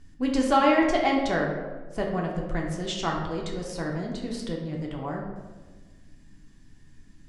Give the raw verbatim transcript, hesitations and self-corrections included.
"We desire to enter," said one of the princes sharply to a servant who stood near the door.